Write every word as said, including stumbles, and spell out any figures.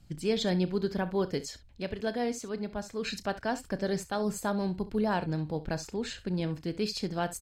Где же они будут работать? Я предлагаю сегодня послушать подкаст, который стал самым популярным по прослушиваниям в две тысячи двадцать